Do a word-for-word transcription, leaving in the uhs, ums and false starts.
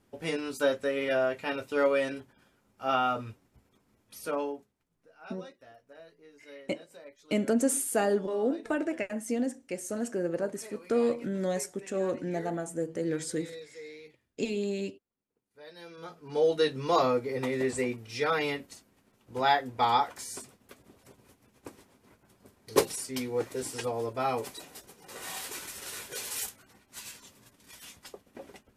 pins that they uh, kind of throw in. Um, so I like that. That is a, that's actually Entonces, salvo un par de canciones que son las que de verdad disfruto, no escucho nada más de Taylor Swift. Y Venom molded mug, and it is a giant black box. Let's see what this is all about.